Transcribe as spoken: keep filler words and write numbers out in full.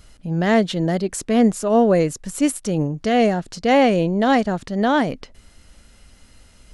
Imagine that expense always persisting, day after day, night after night.